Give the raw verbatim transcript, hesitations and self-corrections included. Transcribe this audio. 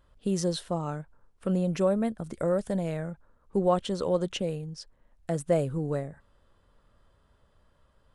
He's as far from the enjoyment of the earth and air who watches o'er the chains as they who wear.